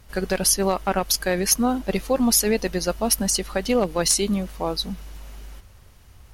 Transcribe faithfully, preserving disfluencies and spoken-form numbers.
Когда расцвела арабская весна, реформа Совета Безопасности входила в осеннюю фазу.